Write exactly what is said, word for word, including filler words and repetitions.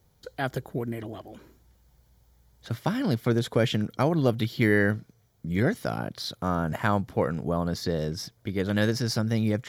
at the coordinator level. So finally, for this question, I would love to hear your thoughts on how important wellness is, because I know this is something you have